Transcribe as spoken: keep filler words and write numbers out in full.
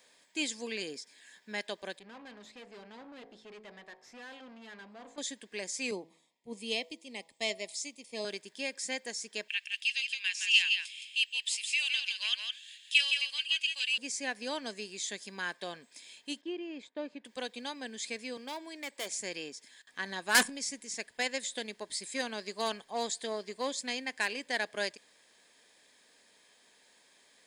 της Βουλής. Με το προτινόμενο σχέδιο νόμου επιχειρείται μεταξύ άλλων η αναμόρφωση του πλαισίου που διέπει την εκπαίδευση, τη θεωρητική εξέταση και πρακτική δοκιμασία υποψηφίων οδηγών και οδηγών για τη χορήγηση αδειών οδήγησης οχημάτων. Οι κύριοι στόχοι του προτινόμενου σχεδίου νόμου είναι τέσσερις. Αναβάθμιση της εκπαίδευσης των υποψηφίων οδηγών, ώστε ο οδηγός να είναι καλύτερα προετοιμασμένος